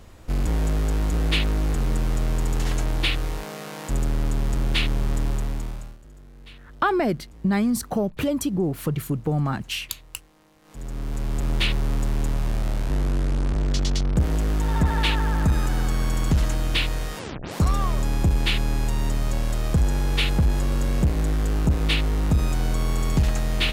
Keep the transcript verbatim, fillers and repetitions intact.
Ahmed Naim scored plenty goal for the football match.